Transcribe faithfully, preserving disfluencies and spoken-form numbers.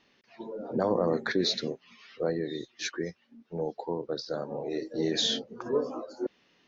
naho abakristo bayobejwe n'uko bazamuye yesu